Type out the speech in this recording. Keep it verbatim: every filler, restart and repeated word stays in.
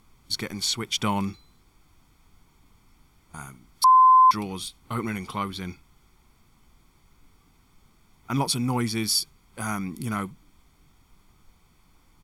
is getting switched on. Um, drawers opening and closing. And lots of noises, um, you know,